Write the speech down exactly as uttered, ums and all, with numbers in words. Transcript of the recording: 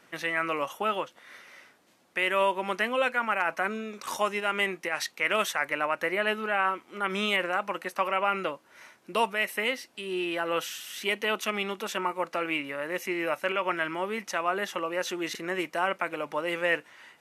enseñando los juegos. Pero como tengo la cámara tan jodidamente asquerosa que la batería le dura una mierda, porque he estado grabando dos veces y a los siete ocho minutos se me ha cortado el vídeo. He decidido hacerlo con el móvil, chavales, os lo voy a subir sin editar para que lo podáis ver